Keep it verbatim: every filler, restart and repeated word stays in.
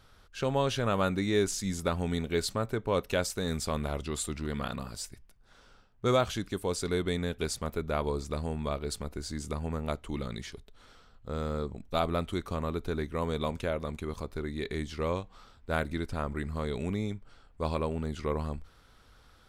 شما شنونده سیزدهمین قسمت پادکست انسان در جستجوی معنا هستید. ببخشید که فاصله بین قسمت دوازدهم و قسمت سیزدهم انقدر طولانی شد. قبلا توی کانال تلگرام اعلام کردم که به خاطر یه اجرا درگیر تمرین های اونیم و حالا اون اجرا رو هم